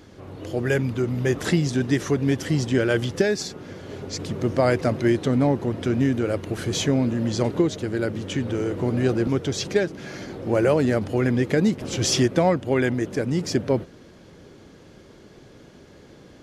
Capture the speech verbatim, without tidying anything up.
Problème de maîtrise, de défaut de maîtrise dû à la vitesse, ce qui peut paraître un peu étonnant compte tenu de la profession du mis en cause qui avait l'habitude de conduire des motocyclettes. Ou alors il y a un problème mécanique. Ceci étant, le problème mécanique, c'est pas